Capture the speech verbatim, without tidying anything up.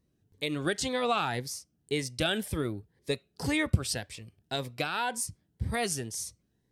Enriching our lives is done through the clear perception of God's presence